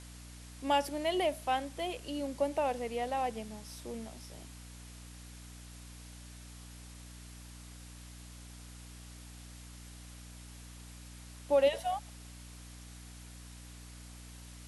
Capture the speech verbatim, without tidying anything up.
Más un elefante y un contador sería la ballena azul, no sé. Por eso,